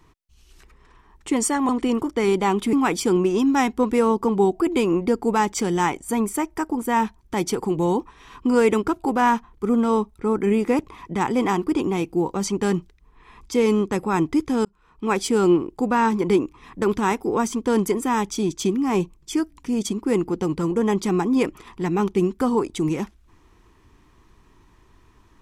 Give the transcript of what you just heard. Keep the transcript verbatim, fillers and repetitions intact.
Chuyển sang thông tin quốc tế đáng chú ý, Ngoại trưởng Mỹ Mike Pompeo công bố quyết định đưa Cuba trở lại danh sách các quốc gia tài trợ khủng bố. Người đồng cấp Cuba Bruno Rodriguez đã lên án quyết định này của Washington. Trên tài khoản Twitter, Ngoại trưởng Cuba nhận định động thái của Washington diễn ra chỉ chín ngày trước khi chính quyền của Tổng thống Donald Trump mãn nhiệm là mang tính cơ hội chủ nghĩa.